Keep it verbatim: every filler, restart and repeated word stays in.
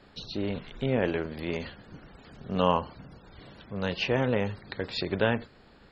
И о любви. Но вначале, как всегда,